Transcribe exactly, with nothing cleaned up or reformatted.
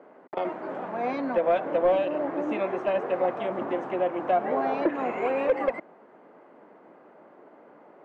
Bueno. Te voy, te voy a decir dónde está este vacío, me tienes que dar mitad. Bueno, bueno.